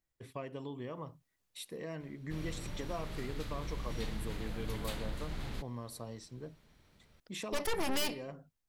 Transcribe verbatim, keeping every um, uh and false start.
faydalı oluyor ama işte yani gün geçtikçe de artıyor ya da daha çok haberimiz oluyor böyle olaylardan onlar sayesinde. Ya İnşallah tabii düzelir me- ya.